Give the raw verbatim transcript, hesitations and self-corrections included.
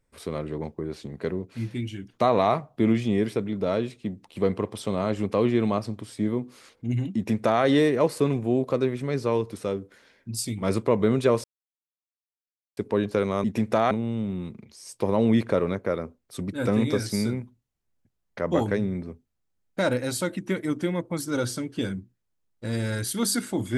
funcionário de alguma coisa assim. Eu quero Entendi. estar lá pelo dinheiro, estabilidade que, que vai me proporcionar, juntar o dinheiro o máximo possível Uhum. e tentar ir alçando um voo cada vez mais alto, sabe? Sim. Mas o problema de alçar, você pode entrar lá e tentar um, se tornar um Ícaro, né, cara? Subir É, tem tanto essa. assim, acabar Pô, caindo. cara, é só que tem- eu tenho uma consideração que é, é, se você for ver